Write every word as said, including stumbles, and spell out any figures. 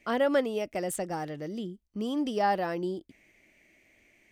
ಅರಮನೆಯ ಕೆಲಸಗಾರರಲ್ಲಿ ನೀಂದಿಯಾರಾಣಿ